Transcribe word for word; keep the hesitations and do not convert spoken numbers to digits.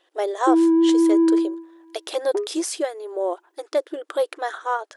My love, she said to him, I cannot kiss you any more, and that will break my heart.